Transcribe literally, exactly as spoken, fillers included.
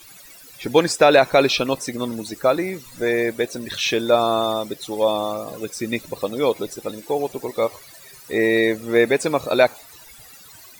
שבו ניסתה להקה לשנות סגנון מוזיקלי, ובעצם נכשלה בצורה רצינית בחנויות, לא הצליחה למכור אותו כל כך, ובעצם הלהקה